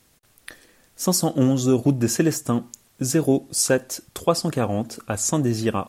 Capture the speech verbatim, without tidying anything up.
cinq cent onze route des Célestins, zéro sept, trois cent quarante à Saint-Désirat